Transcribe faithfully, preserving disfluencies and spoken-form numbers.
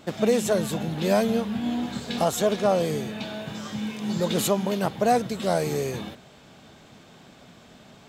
Expresa en su cumpleaños acerca de lo que son buenas prácticas y de